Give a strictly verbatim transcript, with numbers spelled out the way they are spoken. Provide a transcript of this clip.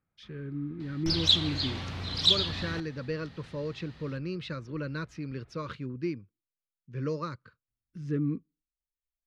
שהם יעמידו אותם לדין. כמו למשל לדבר על תופעות של פולנים שעזרו לנאצים לרצוח יהודים, ולא רק. זה